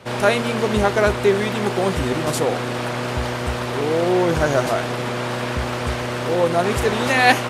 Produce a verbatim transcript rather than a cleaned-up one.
タイミングを見計らってウィリムコンをひねりましょう。おーい、はいはいはい。おー、波来てる、いいね。